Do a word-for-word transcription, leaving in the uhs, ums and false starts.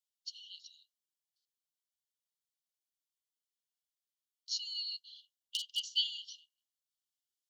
ใช่ค่ะชื่อ เอ ที ซี ค่ะ